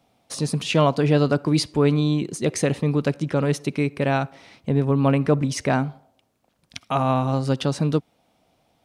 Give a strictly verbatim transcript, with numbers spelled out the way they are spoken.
Vlastně jsem přišel na to, že je to takový spojení jak surfingu, tak té kanoistiky, která je mi od malinka blízká. A začal jsem to